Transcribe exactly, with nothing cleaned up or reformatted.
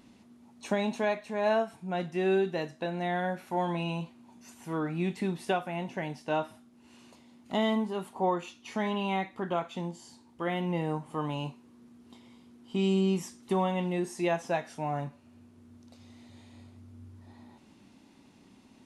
Train Track Trev, my dude that's been there for me for YouTube stuff and train stuff. And of course, Trainiac Productions, brand new for me. He's doing a new C S X line.